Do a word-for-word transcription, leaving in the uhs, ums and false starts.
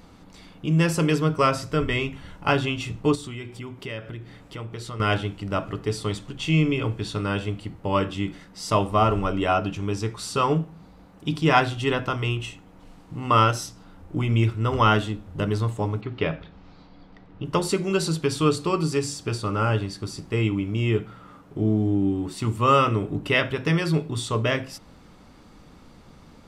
E nessa mesma classe também a gente possui aqui o Khepri, que é um personagem que dá proteções para o time, é um personagem que pode salvar um aliado de uma execução e que age diretamente, mas o Ymir não age da mesma forma que o Khepri. Então, segundo essas pessoas, todos esses personagens que eu citei, o Ymir, o Sylvano, o Khepri, até mesmo o Sobek,